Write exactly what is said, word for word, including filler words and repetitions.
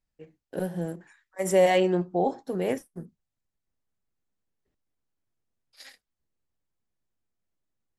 Aham. Mas é aí no Porto mesmo?